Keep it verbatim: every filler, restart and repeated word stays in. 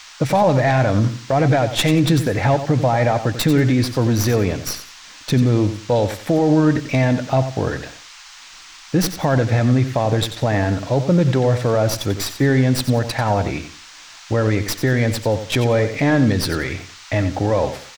The fall of Adam brought about changes that help provide opportunities for resilience, to move both forward and upward. This part of Heavenly Father's plan opened the door for us to experience mortality, where we experience both joy and misery, and growth.